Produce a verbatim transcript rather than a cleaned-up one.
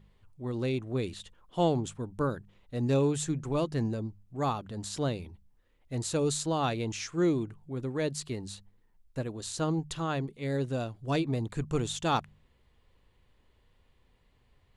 were laid waste, homes were burnt, and those who dwelt in them robbed and slain. And so sly and shrewd were the redskins that it was some time ere the white men could put a stop